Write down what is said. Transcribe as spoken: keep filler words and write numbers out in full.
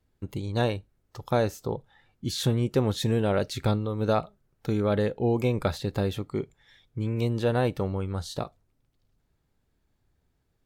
ていないと返すと、一緒にいても死ぬなら時間の無駄と言われ大喧嘩して退職。人間じゃないと思いました。